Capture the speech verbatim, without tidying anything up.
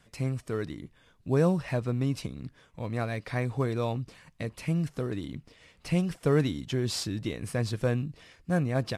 ten thirty. We'll have a meeting. 我们要来开会咯。At ten thirty. ten thirty 就是十点三十分。那你要讲